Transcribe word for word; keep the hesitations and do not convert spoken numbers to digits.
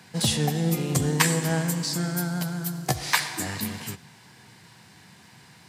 주님은 항상 나를